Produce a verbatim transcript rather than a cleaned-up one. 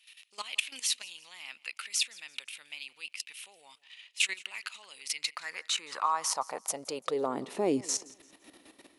Light from the swinging lamp that Chris remembered from many weeks before threw black hollows into Claggett Chew's eye sockets and deeply lined face.